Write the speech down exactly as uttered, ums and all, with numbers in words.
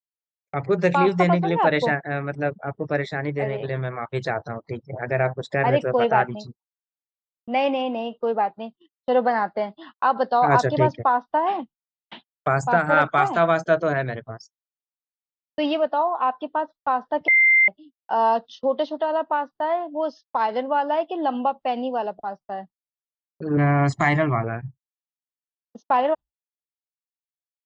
आपको तकलीफ पास्ता देने के लिए पसंद है आपको? परेशान अ, मतलब आपको परेशानी देने के अरे लिए मैं माफी चाहता हूँ, ठीक है? अगर आप कुछ कर रहे अरे तो कोई बता बात नहीं। दीजिए। नहीं नहीं नहीं कोई बात नहीं। चलो बनाते हैं। आप बताओ अच्छा आपके पास ठीक है। पास्ता है? पास्ता, पास्ता हाँ, रखा है? पास्ता वास्ता तो है मेरे पास। तो ये बताओ आपके पास पास्ता क्या है? छोटे छोटे वाला पास्ता है, वो स्पाइरल वाला है कि लंबा पैनी वाला पास्ता है? स्पाइरल वाला है। स्पाइरल